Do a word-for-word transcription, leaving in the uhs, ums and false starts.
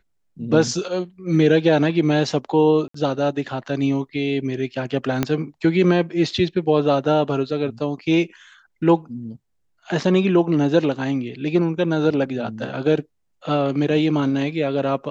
बस अ, मेरा क्या है ना कि मैं सबको ज्यादा दिखाता नहीं हूँ कि मेरे क्या क्या प्लान्स हैं, क्योंकि मैं इस चीज पे बहुत ज्यादा भरोसा करता हूँ कि लोग, हम्म। ऐसा नहीं कि लोग नजर लगाएंगे, लेकिन उनका नजर लग जाता है। हम्म। अगर अ, मेरा ये मानना है कि अगर आप